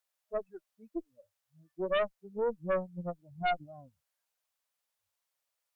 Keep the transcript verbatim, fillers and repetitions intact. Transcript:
Pleasure speaking with you. Good afternoon, gentlemen of the Hard Line.